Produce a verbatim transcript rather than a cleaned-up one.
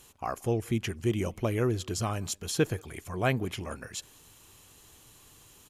Our full-featured video player is designed specifically for language learners.